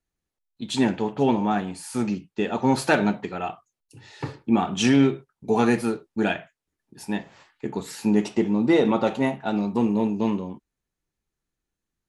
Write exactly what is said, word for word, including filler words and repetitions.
いちねんと党の前に過ぎて、あ、このスタイルになってから、今じゅうごかげつぐらいですね。結構進んできているので、またね、あのどんどんどんどん